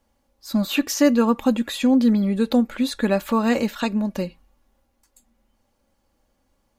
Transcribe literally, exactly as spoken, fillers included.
Son succès de reproduction diminue d'autant plus que la forêt est fragmentée.